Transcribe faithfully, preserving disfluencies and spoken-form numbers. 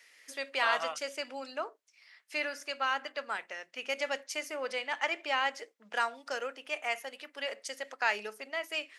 उसमें हाँ, प्याज हाँ। अच्छे से भून लो, फिर उसके बाद टमाटर, ठीक है? जब अच्छे से हो जाए ना, अरे प्याज ब्राउन करो, ठीक है? ऐसा नहीं कि पूरे अच्छे से पका ही लो, फिर ना ऐसे